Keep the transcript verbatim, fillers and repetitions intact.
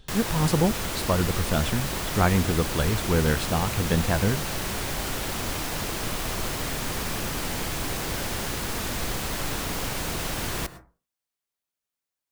Is it possible? Sputtered the professor, striding to the place where their stock had been tethered.